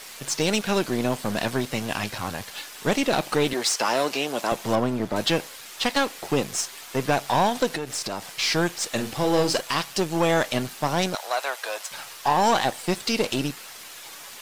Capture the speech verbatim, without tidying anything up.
It's Danny Pellegrino from Everything Iconic. Ready to upgrade your style game without blowing your budget? Check out Quince. They've got all the good stuff, shirts and polos, activewear, and fine leather goods, all at fifty to eighty